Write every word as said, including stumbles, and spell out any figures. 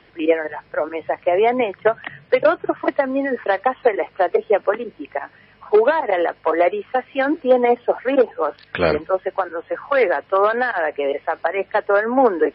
cumplieron las promesas que habían hecho, pero otro fue también el fracaso de la estrategia política. Jugar a la polarización tiene esos riesgos. Claro. Entonces cuando se juega todo o nada, que desaparezca todo el mundo y